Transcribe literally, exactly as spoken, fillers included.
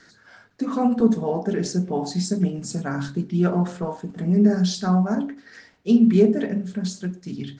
Toegang tot water is 'n basiese mensenreg. Die D A vra vir dringende herstelwerk en beter infrastruktuur